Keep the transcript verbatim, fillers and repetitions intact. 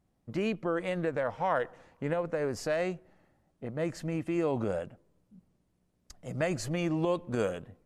deeper into their heart, you know what they would say? It makes me feel good. It makes me look good.